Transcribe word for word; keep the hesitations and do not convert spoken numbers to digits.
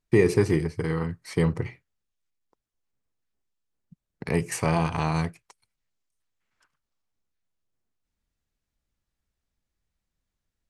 Sí, ese sí, ese eh, siempre. Exacto.